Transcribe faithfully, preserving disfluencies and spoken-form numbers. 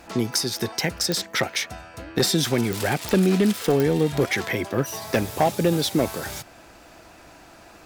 techniques is the Texas crutch. This is when you wrap the meat in foil or butcher paper, then pop it in the smoker.